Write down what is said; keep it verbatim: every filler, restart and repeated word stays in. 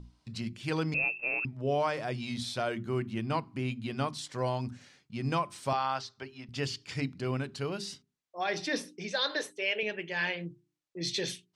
You're killing me. Why are you so good? You're not big, you're not strong, you're not fast, but you just keep doing it to us. Oh, he's just his understanding of the game is just